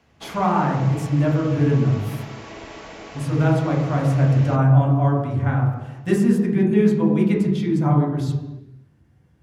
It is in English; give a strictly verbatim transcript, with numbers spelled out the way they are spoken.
Try, it's never good enough. And so that's why Christ had to die on our behalf. This is the good news, but we get to choose how we respond.